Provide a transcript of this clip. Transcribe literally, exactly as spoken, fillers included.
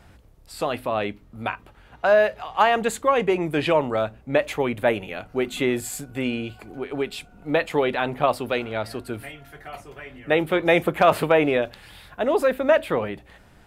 sci-fi map. Uh, I am describing the genre Metroidvania, which is the which Metroid and Castlevania are sort of named for Castlevania. Named for named for Castlevania, and also for Metroid.